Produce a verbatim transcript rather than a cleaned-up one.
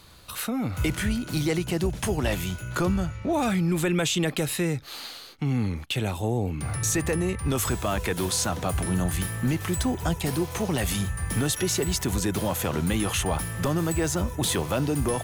Parfum. Et puis, il y a les cadeaux pour la vie, comme... Wow, une nouvelle machine à café. Hum, quel arôme. Cette année, n'offrez pas un cadeau sympa pour une envie, mais plutôt un cadeau pour la vie. Nos spécialistes vous aideront à faire le meilleur choix, dans nos magasins ou sur vandenborg